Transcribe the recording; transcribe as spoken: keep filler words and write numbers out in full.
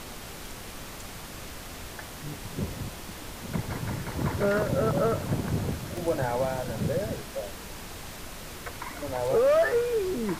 เออเออเออกูบ่น่าว่านั่นเด้อบ่น่าว่าเฮ้ย